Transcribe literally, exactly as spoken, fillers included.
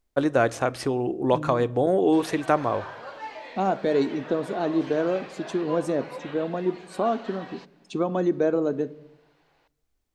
qualidade, sabe? Se o, o local é Hum. bom ou se ele tá mal. Ah, peraí. Então a libélula, se tiver um exemplo, se tiver uma li- só tirando aqui, se tiver uma libélula lá dentro,